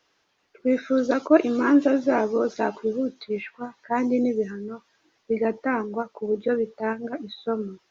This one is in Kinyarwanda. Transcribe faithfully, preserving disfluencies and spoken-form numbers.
Twifuza ko imanza zabo zakwihutishwa kandi n'ibihano bigatangwa ku buryo bitanga isomo.